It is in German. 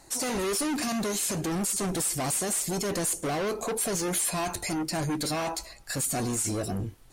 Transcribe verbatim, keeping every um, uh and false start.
Aus der Lösung kann durch Verdunstung des Wassers wieder das blaue Kupfersulfat-Pentahydrat kristallisieren.